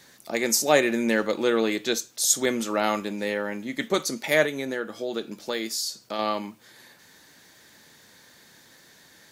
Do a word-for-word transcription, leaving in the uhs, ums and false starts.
I can slide it in there, but literally it just swims around in there, and you could put some padding in there to hold it in place. Um,